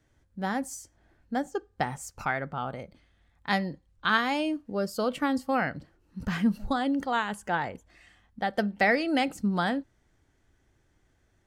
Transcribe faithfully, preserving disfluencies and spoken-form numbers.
That's that's the best part about it. And I was so transformed by one class, guys, that the very next month,